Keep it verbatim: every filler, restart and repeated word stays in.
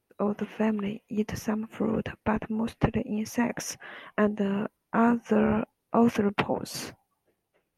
of the family eat some fruit, but mostly insects and other arthropods.